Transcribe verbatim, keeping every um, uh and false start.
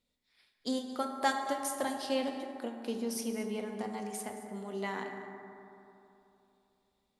Y con tanto extranjero, yo creo que ellos sí debieron de analizar como la,